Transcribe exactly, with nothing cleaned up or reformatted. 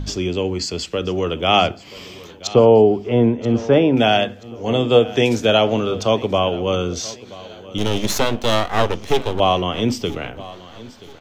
is always to spread the word of God. So in, in saying that, one of the things that I wanted to talk about was, you know, you sent uh, out a pic a while on Instagram.